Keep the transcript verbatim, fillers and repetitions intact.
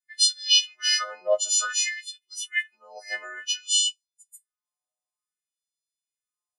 Exudations are not associated with retinal hemorrhages.